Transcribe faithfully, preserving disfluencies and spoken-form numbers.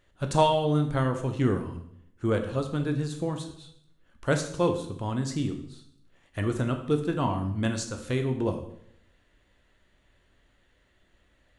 a tall and powerful Huron who had husbanded his forces, pressed close upon his heels, and with an uplifted arm menaced a fatal blow.